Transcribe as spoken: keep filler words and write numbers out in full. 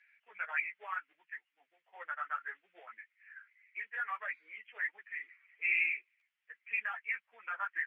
funda kangikwazi ukuthi kukhona kangaze ngikubone into engaba ngitsho ukuthi eh thina ikhunda kade